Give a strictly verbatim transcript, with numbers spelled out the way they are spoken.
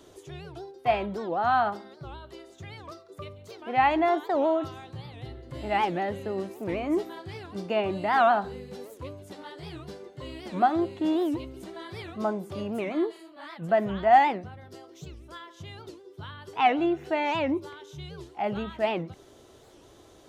Sandua. Rhinoceros. Rhinoceros means gander. Monkey. Monkey means bandar. Elephant. Elephant